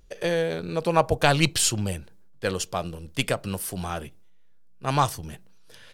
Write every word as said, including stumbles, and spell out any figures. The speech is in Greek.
ε, να τον αποκαλύψουμε τέλος πάντων τι καπνοφουμάρει, να μάθουμε.